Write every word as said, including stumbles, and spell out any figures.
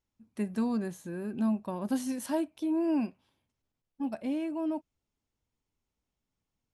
ってどうです？なんか私最近、なんか英語の